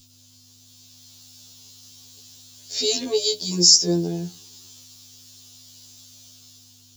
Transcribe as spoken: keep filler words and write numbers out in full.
фильм единственная